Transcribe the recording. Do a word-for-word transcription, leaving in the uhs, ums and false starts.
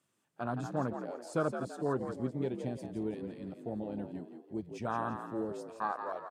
And I just want to set up the story because we didn't get a chance to do it in the, in the formal interview with John Force, the hot rod